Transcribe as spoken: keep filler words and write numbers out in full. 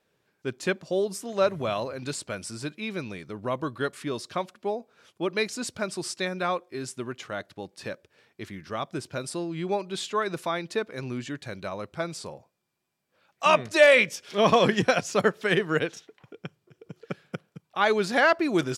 The tip holds the lead well and dispenses it evenly. The rubber grip feels comfortable. What makes this pencil stand out is the retractable tip. If you drop this pencil, you won't destroy the fine tip and lose your ten dollar pencil. Hmm. Update! Oh, yes, our favorite. I was happy with this